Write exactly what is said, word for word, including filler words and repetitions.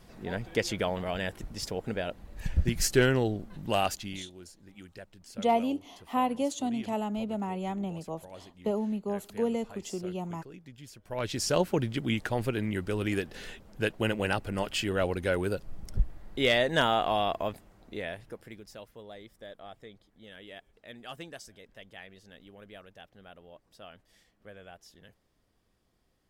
you know, gets you going right now, just talking about it. The external last year was that you adapted so جلیل هرگز چنین کلمه‌ای به مریم نمیگفت. به او میگفت گل کوچولوی من. Did you surprise yourself or did you, were you confident in your ability that that when it went up a notch you were able to go with it? Yeah, no, uh, I've yeah, got pretty good self-belief that I think, you know, yeah, and I think that's the that game, isn't it? You want to be able to adapt no matter what. So whether that's, you know,